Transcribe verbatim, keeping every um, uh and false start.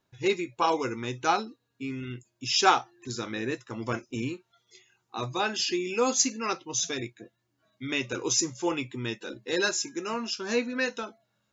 heavy power metal עם אישה כזמרת, כמובן היא, אבל שהיא לא סגנון אטמוספריק מטל או סימפוניק מטל, אלא סגנון של heavy metal.